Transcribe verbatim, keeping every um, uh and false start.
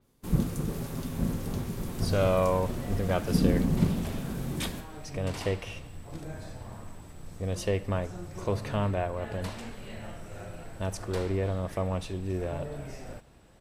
So, I got this here. It's gonna take, gonna take my close combat weapon. That's grody. I don't know if I want you to do that.